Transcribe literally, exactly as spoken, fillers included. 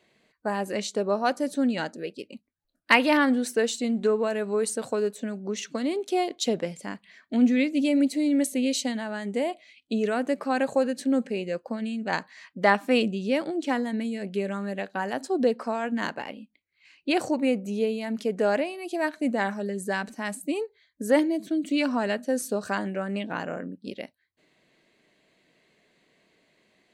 و از اشتباهاتتون یاد بگیرین. اگه هم دوست داشتین دوباره وایس خودتون رو گوش کنین که چه بهتر. اونجوری دیگه میتونین مثل یه شنونده ایراد کار خودتون رو پیدا کنین و دفعه دیگه اون کلمه یا گرامر غلط رو به کار نبرین. یه خوبی دیگه ای هم که داره اینه که وقتی در حال ضبط هستین ذهنتون توی حالت سخنرانی قرار میگیره.